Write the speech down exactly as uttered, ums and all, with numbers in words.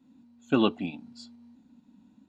Philippines.